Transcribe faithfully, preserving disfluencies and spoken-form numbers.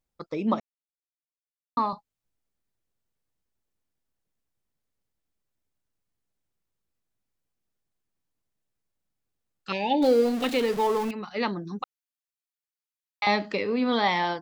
tỉ mỉ. Ờ. Có luôn, có chơi Lego luôn nhưng mà ý là mình hông có à, kiểu như là